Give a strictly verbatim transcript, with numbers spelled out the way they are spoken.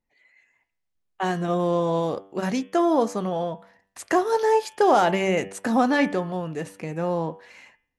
あの、割とその、使わない人はあれ、使わないと思うんですけど